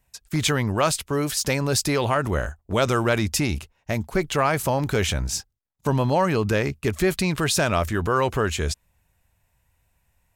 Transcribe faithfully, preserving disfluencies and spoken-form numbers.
Featuring rust-proof stainless steel hardware, weather-ready teak, and quick-dry foam cushions. For Memorial Day, get fifteen percent off your Burrow purchase